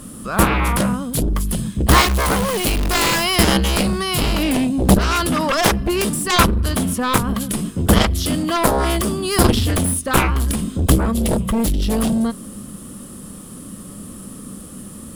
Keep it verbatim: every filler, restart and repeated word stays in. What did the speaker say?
I can't wait by any means. Underwear peeks out the top. Let you know when you should stop. From the picture.